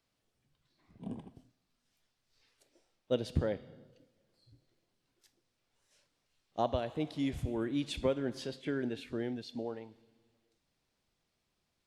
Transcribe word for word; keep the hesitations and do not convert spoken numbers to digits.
Let us pray. Abba, I thank you for each brother and sister in this room this morning.